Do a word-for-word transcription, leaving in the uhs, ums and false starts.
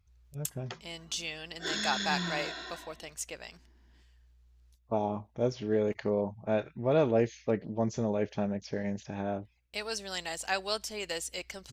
Okay. in June and then got back right before Thanksgiving. Wow, that's really cool. Uh, what a life, like once in a lifetime experience to have. It was really nice. I will tell you this, it